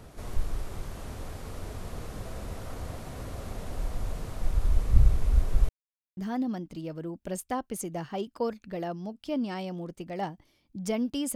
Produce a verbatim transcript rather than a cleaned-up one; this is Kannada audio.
ಪ್ರಧಾನಮಂತ್ರಿಯವರು ಪ್ರಸ್ತಾಪಿಸಿದ ಹೈಕೋರ್ಟ್‌ಗಳ ಮುಖ್ಯ ನ್ಯಾಯಮೂರ್ತಿಗಳ ಜಂಟಿ